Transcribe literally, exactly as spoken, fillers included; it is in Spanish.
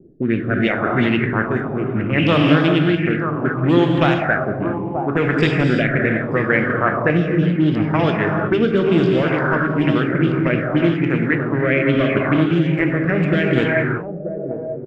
Students have the opportunity to participate in hands-on learning and research with world-class faculty. With over six hundred academic programs across seventeen schools and colleges, Philadelphia's largest public university provides students with a rich variety of opportunities and propels graduates